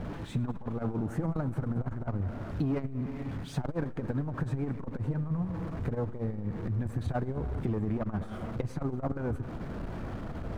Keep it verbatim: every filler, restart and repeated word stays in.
sino por la evolución a la enfermedad grave. Y en saber que tenemos que seguir protegiéndonos, creo que es necesario, y le diría más, es saludable desde